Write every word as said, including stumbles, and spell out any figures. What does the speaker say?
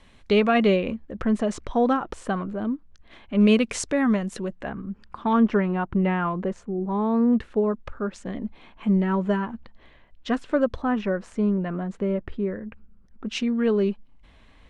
Day by day, the princess pulled up some of them and made experiments with them, conjuring up now this longed-for person and now that, just for the pleasure of seeing them as they appeared. But she really